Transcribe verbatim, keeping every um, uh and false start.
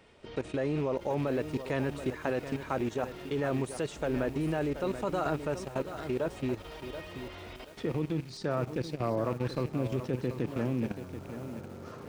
الطفلين والأم التي كانت في حالة حرجة إلى مستشفى المدينة لتلفظ أنفاسها الأخيرة فيه. في حدود الساعة التاسعة وربع صلت نجدة الطفلين